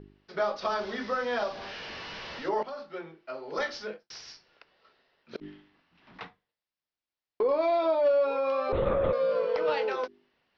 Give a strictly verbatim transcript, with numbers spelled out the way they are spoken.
It's about time we bring out your husband, Alexis. Oh!